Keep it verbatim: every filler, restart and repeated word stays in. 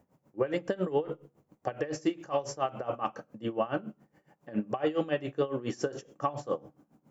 Wellington Road, Pardesi Khalsa Dhammak Diwan, and Biomedical Research Council.